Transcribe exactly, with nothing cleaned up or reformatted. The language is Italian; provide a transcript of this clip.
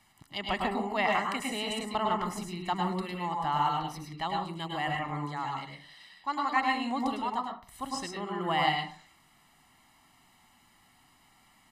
E poi comunque, anche se sembra una possibilità molto remota, la possibilità di una guerra mondiale, quando magari molto remota forse non lo è,